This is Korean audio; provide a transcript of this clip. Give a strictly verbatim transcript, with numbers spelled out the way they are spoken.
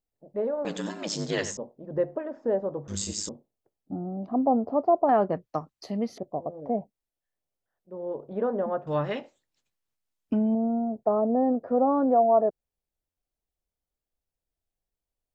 내용이 좀 흥미진진했어. 이거 넷플릭스에서도 볼 수 있어. 음, 한번 찾아봐야겠다. 재밌을 것 어. 같아. 너 이런 영화 좋아해? 음, 나는 그런 영화를